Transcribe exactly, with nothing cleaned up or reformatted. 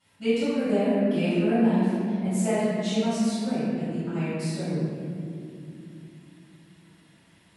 They took her there, gave her a knife, and said she must scrape at the iron stove.